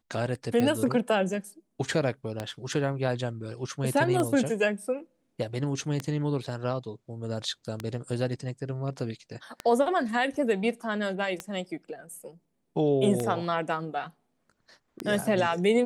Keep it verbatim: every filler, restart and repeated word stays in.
Beni Gayrettepe'ye nasıl doğru. kurtaracaksın? Uçarak böyle aşkım. Uçacağım geleceğim böyle. Uçma Sen yeteneğim nasıl olacak. uçacaksın? Ya benim uçma yeteneğim olur, sen rahat ol. Bombeler çıktı. Benim özel yeteneklerim var tabii ki de. O zaman herkese bir tane özel yetenek yüklensin. Oo İnsanlardan da. ya biz Mesela benim